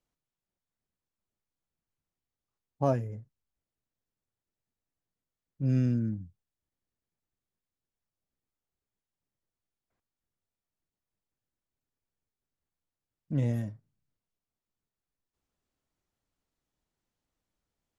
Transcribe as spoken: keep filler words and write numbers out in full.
はい。うん。ね